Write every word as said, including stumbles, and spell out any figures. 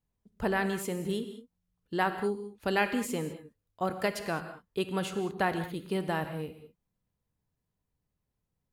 پھلانی سندھی لاکھو فلاٹی سندھ اور کچھ کا ایک مشہور تاریخی کردار ہے ۔